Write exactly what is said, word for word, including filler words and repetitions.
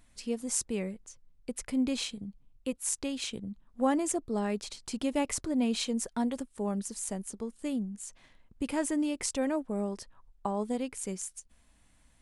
of the spirit, its condition, its station, one is obliged to give explanations under the forms of sensible things, because in the external world all that exists